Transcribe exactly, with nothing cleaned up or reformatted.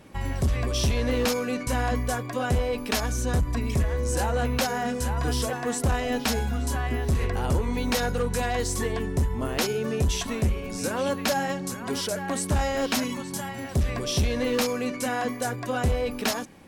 Мужчины улетают от твоей красоты, золотая, душа пустая ты. А у меня другая с ней, мои мечты. Золотая, душа пустая ты. Мужчины улетают от твоей красоты.